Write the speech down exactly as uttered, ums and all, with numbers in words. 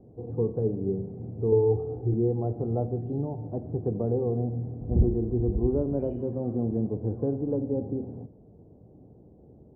छोटा ही है। तो ये माशाल्लाह से तीनों अच्छे से बड़े हो रहे हैं। इनको जल्दी से ब्रूडर में रख देता हूँ क्योंकि इनको फिर सर्दी लग जाती है।